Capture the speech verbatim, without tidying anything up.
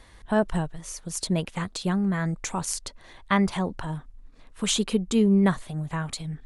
Her purpose was to make that young man trust and help her, for she could do nothing without him.